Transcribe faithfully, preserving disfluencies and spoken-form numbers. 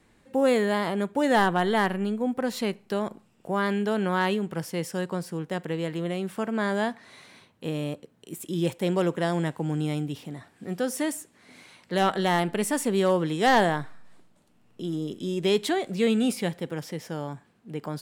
pueda, no pueda avalar ningún proyecto cuando no hay un proceso de consulta previa, libre e informada eh, y está involucrada una comunidad indígena. Entonces, la, la empresa se vio obligada y, y de hecho dio inicio a este proceso de consulta.